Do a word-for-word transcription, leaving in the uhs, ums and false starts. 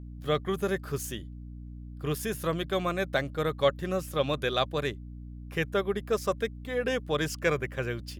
ପ୍ରକୃତରେ ଖୁସି। କୃଷି ଶ୍ରମିକମାନେ ତାଙ୍କର କଠିନ ଶ୍ରମ ଦେଲା ପରେ, କ୍ଷେତଗୁଡ଼ିକ ସତେ କେଡ଼େ ପରିଷ୍କାର ଦେଖାଯାଉଛି!